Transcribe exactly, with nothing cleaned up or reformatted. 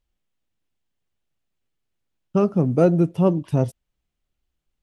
Kankam ben de tam tersi.